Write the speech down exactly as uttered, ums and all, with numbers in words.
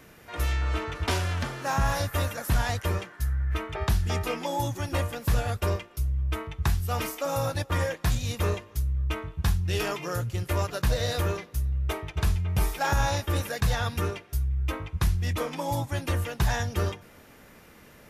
Life is a cycle. People move in different circles. Some study pure evil. They are working for the devil. Life is a gamble. People move in different angles.